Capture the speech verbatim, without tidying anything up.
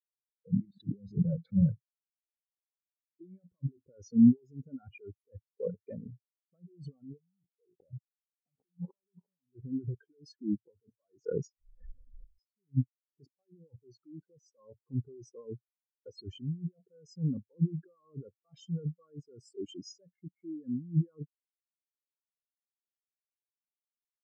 than the students at that time. Being a public person wasn't a natural fit for Evgeny. But he was running a newspaper, and coincided with him with a close group of advisors. Soon, his private office grew to a staff composed of a social media person, a bodyguard, a fashion advisor, a social secretary, a media